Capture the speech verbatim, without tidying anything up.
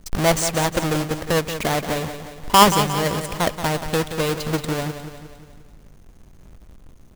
mess rapidly the curved driveway, pausing when it was cut by a paved way to the door.